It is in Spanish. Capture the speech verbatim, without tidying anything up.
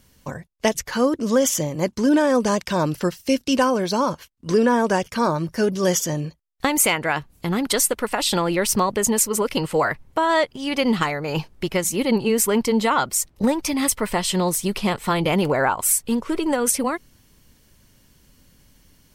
That's code LISTEN at Blue Nile dot com for fifty dollars off. Blue Nile dot com, code LISTEN. I'm Sandra, and I'm just the professional your small business was looking for. But you didn't hire me because you didn't use LinkedIn Jobs. LinkedIn has professionals you can't find anywhere else, including those who aren't